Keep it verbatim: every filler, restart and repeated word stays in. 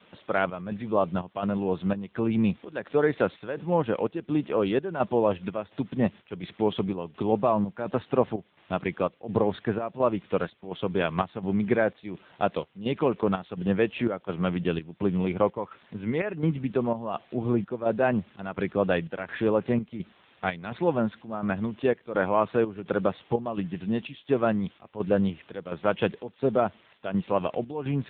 Správa medzivládneho panelu o zmene klímy, podľa ktorej sa svet môže otepliť o jeden a pol až dva stupne, čo by spôsobilo globálnu katastrofu. Napríklad obrovské záplavy, ktoré spôsobia masovú migráciu, a to niekoľkonásobne väčšiu, ako sme videli v uplynulých rokoch. Zmierniť by to mohla uhlíková daň a napríklad aj drahšie letenky. Aj na Slovensku máme hnutia, ktoré hlásajú, že treba spomaliť v znečisťovaní a podľa nich treba začať od seba. Stanislava Obložinská